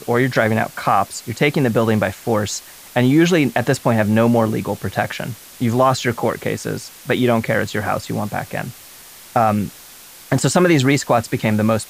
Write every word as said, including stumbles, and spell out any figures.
or you're driving out cops, you're taking the building by force, and you usually at this point have no more legal protection. You've lost your court cases, but you don't care. It's your house. You want back in. Um, and so some of these re-squats became the most